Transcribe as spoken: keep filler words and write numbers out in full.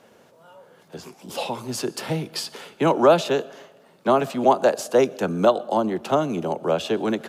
As long as it takes. You don't rush it. Not if you want that steak to melt on your tongue, you don't rush it. When it